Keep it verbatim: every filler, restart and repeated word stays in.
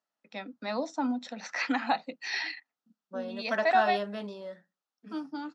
que me gustan mucho los carnavales Bueno, y por espero acá ver bienvenida. Ujú.